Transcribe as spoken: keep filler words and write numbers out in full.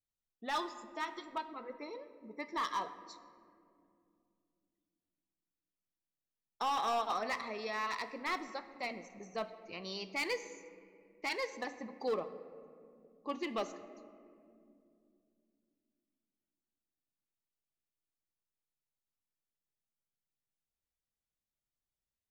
لو سبتها تخبط مرتين بتطلع اوت. اه اه اه لا، هي اكنها بالظبط تنس، بالظبط يعني تنس. تنس بس بالكوره، كرة الباسكت.